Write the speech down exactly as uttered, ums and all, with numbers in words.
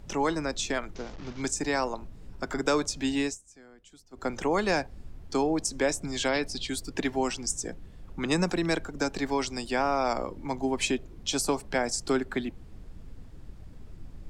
контроля над чем-то, над материалом. А когда у тебя есть чувство контроля, то у тебя снижается чувство тревожности. Мне, например, когда тревожно, я могу вообще часов пять только лепить.